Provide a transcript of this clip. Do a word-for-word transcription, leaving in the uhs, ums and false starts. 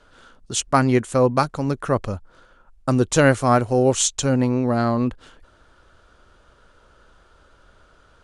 The Spaniard fell back on the crupper, and the terrified horse, turning round,